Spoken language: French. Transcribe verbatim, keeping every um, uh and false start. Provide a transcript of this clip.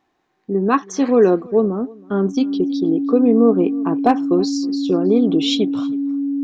Le martyrologe romain indique qu'il est commémoré à Paphos sur l'île de Chypre.